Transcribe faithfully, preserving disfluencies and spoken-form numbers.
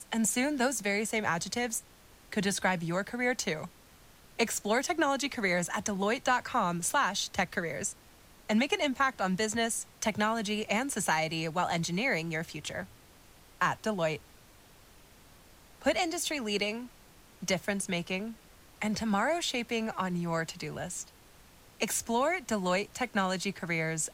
And soon, those very same adjectives could describe your career too. Explore technology careers at Deloitte.com slash tech careers and make an impact on business, technology, and society while engineering your future. At Deloitte. Put industry leading, difference making, and tomorrow shaping on your to-do list. Explore Deloitte Technology Careers